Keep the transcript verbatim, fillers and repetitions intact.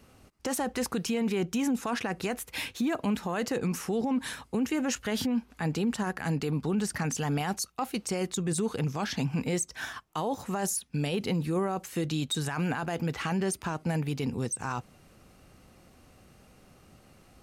Deshalb diskutieren wir diesen Vorschlag jetzt hier und heute im Forum und wir besprechen an dem Tag, an dem Bundeskanzler Merz offiziell zu Besuch in Washington ist, auch was Made in Europe für die Zusammenarbeit mit Handelspartnern wie den U S A